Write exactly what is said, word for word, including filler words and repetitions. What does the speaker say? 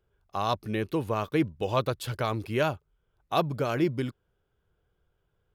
آپ نے تو واقعی بہت اچھا کام کیا۔ اب گاڑی بالکل